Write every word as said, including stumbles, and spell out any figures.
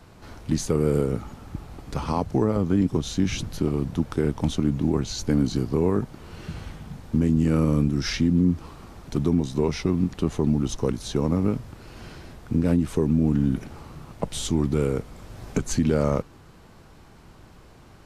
Lista të hapura dhe njëkohësisht duke konsoliduar sistemin zgjedhor me një ndryshim të domosdoshëm të formulës koalicioneve, nga një formulë absurde e cila